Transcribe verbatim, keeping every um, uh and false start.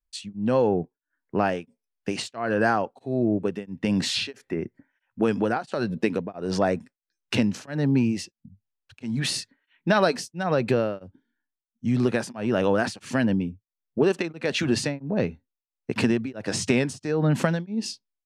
you know, like they started out cool, but then things shifted. When what I started to think about is like, can frenemies, can you, not like, not like uh, you look at somebody, you're like, oh, that's a frenemy. What if they look at you the same way? Could it be like a standstill in frenemies?